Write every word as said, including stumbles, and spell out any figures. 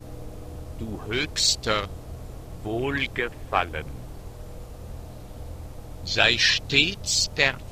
Du höchster Wohlgefallen. Sei stets der